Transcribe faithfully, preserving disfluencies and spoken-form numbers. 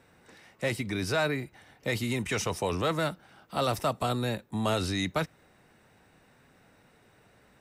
Έχει γκριζάρει, έχει γίνει πιο σοφός βέβαια, αλλά αυτά πάνε μαζί. Υπάρχει